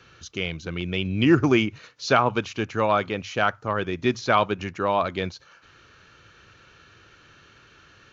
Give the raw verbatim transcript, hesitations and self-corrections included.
games. I mean, they nearly salvaged a draw against Shakhtar. They did salvage a draw against